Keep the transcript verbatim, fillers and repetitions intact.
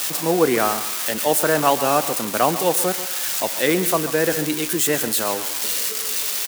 Moria en offer hem aldaar tot een brandoffer op een van de bergen die ik u zeggen zal.